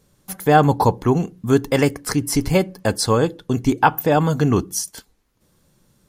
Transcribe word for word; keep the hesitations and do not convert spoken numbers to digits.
Kraft-Wärme-Kopplung wird Elektrizität erzeugt und die Abwärme genutzt.